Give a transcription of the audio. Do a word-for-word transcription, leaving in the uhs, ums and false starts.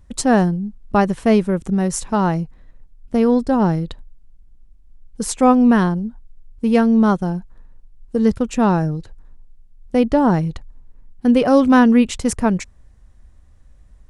return, by the favour of the Most High, they all died. The strong man, the young mother, the little child, they died, and the old man reached his country.